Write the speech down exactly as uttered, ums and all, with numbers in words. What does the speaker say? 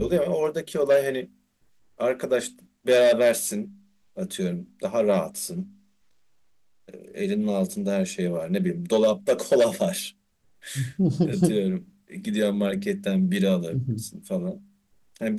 oluyor ama oradaki olay hani arkadaş berabersin, atıyorum daha rahatsın. E, Elinin altında her şey var. Ne bileyim dolapta kola var. Atıyorum gidiyorsun marketten biri alabilirsin falan. Yani